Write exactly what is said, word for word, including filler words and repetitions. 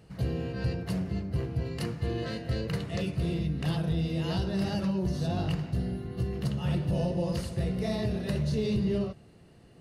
Eikin harria de rosa, ai povos de guerre chinyo.